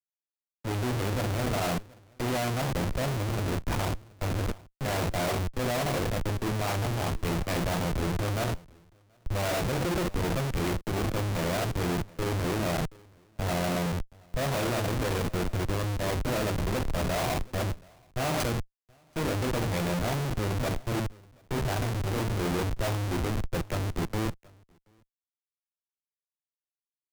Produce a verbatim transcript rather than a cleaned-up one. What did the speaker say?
thì tôi nghĩ rằng đó là a i nó sẽ có những cái việc học đào tạo cái đó để cho trong tương lai nó hoàn thiện ngày càng hoàn thiện hơn đó. Và với cái tốc độ phát triển của công nghệ thì tôi nghĩ là uh, có thể là vấn đề là từ từ từ có thể là một lúc nào đó nó sẽ tức là cái công nghệ này nó thường tập trung cái khả năng của con người trong người trong trong của tôi.